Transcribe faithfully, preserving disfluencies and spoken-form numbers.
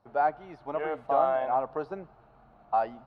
Baggies, whenever you're, you're done and out of prison, uh, you